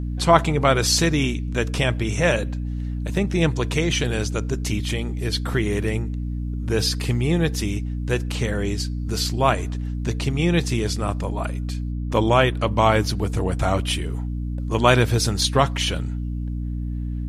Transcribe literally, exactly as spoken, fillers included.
talking about a city that can't be hid, I think the implication is that the teaching is creating this community that carries this light. The community is not the light. The light abides with or without you. The light of his instruction